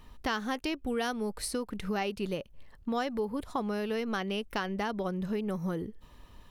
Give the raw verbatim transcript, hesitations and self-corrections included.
তাহাঁতে পূৰা মুখ চুখ ধুৱাই দিলে মই বহুত সময়লৈ মানে কান্দা বন্ধই নহ'ল